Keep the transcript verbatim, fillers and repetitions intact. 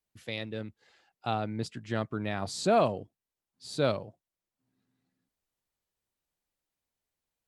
fandom, uh, Mister Jumper now. So, so